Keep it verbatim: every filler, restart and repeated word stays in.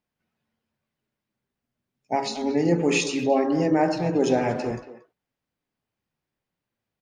افزونهی پشتیبانی متن دو جهته